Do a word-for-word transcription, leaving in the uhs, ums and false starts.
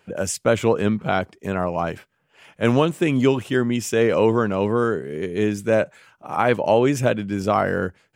a special impact in our life. And one thing you'll hear me say over and over is that I've always had a desire